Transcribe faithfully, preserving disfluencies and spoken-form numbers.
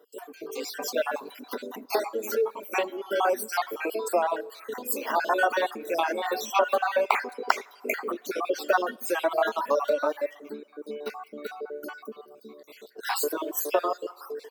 Sie haben keine Scheu, lass uns doch